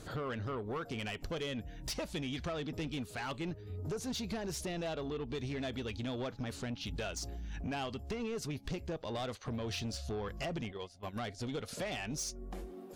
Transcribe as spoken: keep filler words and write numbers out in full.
her and her working, and I put in Tiffany, you'd probably be thinking, Falcon, doesn't she kind of stand out a little bit here? And I'd be like, you know what, my friend, she does. Now, the thing is, we've picked up a lot of promotions for Ebony Girls, if I'm right. So we go to fans,